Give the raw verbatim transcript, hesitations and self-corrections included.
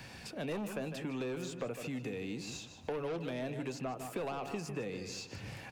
an infant who lives but a few days, or an old man who does not fill out his days.